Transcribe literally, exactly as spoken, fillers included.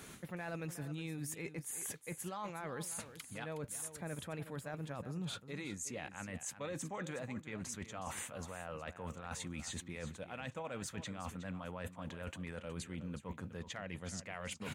different elements of news. It, it's it's long hours. You yeah. know, it's, it's kind of a twenty-four seven job, isn't it? It is, yeah. And it's well, it's important to I think to be able to switch off as well. Like over the last few weeks, just be able to. And I thought I was switching off, and then my wife pointed out to me that I was reading the book, the Charlie versus Garrett book,